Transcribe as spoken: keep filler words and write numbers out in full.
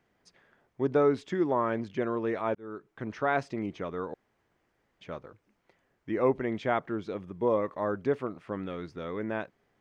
with those two lines generally either contrasting each other or each other. The opening chapters of the book are different from those, though, in that